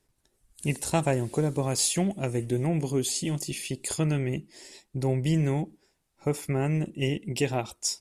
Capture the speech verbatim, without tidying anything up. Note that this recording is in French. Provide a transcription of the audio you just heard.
Il travaille en collaboration avec de nombreux scientifiques renommés dont Binot, Hofmann et Gerhardt.